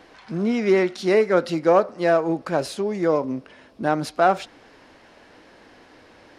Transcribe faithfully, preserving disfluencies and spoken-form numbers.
Niewielkiego tygodnia ukazują nam zbaw